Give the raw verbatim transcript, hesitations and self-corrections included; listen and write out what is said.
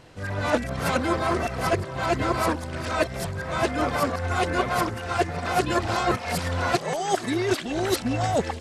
Oh, please, no.